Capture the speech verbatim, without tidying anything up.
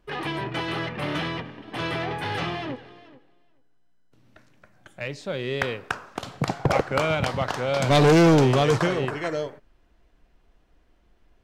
É isso aí. Bacana, bacana. Valeu, valeu. Obrigadão.